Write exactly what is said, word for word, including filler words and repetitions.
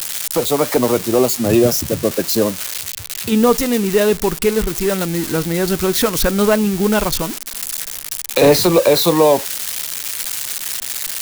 persona que nos retiró las medidas de protección. ¿Y no tienen idea de por qué les retiran la, las medidas de protección? O sea, ¿no dan ninguna razón? Eso, eso es lo...